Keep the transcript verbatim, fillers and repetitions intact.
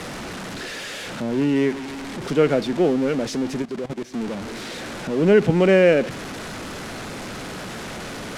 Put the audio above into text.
이 구절 가지고 오늘 말씀을 드리도록 하겠습니다. 오늘 본문의